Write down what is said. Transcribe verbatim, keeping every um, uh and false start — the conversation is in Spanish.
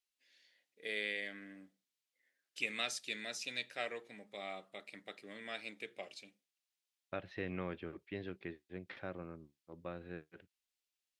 Eh, ¿quién más? ¿Quién más tiene carro como para pa pa que empaquemos más gente, parce? Parce, no, yo pienso que eso en carro no, no va a ser